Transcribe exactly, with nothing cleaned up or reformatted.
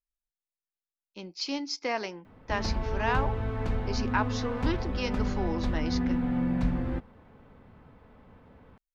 In tsjinstelling ta syn frou is hy absolút gjin gefoelsminske.